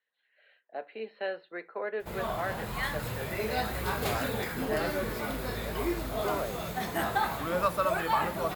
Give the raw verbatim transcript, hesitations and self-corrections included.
A piece has recorded with artists such as